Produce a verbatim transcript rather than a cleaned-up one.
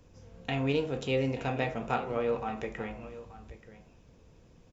I Am waiting For Kaylyn to Come Back from Parkroyal on Pickering